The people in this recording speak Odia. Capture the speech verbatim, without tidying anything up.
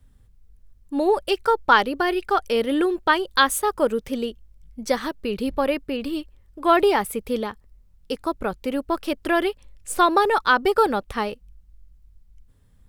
ମୁଁ ଏକ ପାରିବାରିକ ଏର୍‌ଲୁମ୍ ପାଇଁ ଆଶା କରୁଥିଲି, ଯାହା ପିଢ଼ି ପରେ ପିଢ଼ି ଗଡ଼ିଆସିଥିଲା। ଏକ ପ୍ରତିରୂପ କ୍ଷେତ୍ରରେ ସମାନ ଆବେଗ ନଥାଏ।